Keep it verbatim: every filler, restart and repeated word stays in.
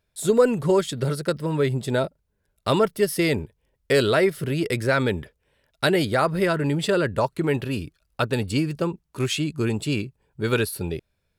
సుమన్ ఘోష్ దర్శకత్వం వహించిన Amartya Sen, a life re examined అనే యాభై ఆరు నిమిషాల డాక్యుమెంటరీ అతని జీవితం, కృషి గురించి వివరిస్తుంది.